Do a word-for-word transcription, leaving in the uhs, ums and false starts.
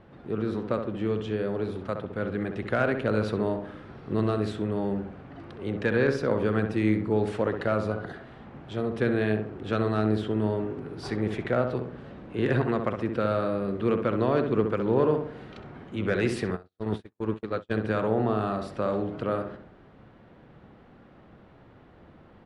Il risultato di oggi è un risultato per dimenticare, che adesso no, non ha nessun interesse. Ovviamente il gol fuori casa già non, tiene, già non ha nessun significato. E è una partita dura per noi, dura per loro e bellissima. Sono sicuro che la gente a Roma sta ultra